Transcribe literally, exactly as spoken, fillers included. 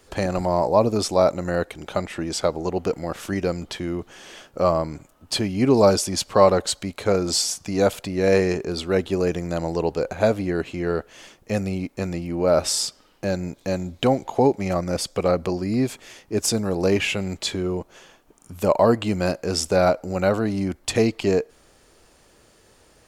Panama, a lot of those Latin American countries have a little bit more freedom to um, to utilize these products because the F D A is regulating them a little bit heavier here in the in the U S And and don't quote me on this, but I believe it's in relation to the argument is that whenever you take it